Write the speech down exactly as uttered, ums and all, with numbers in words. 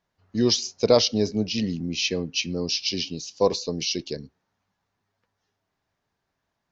"Już strasznie znudzili mi się ci mężczyźni z forsą i szykiem."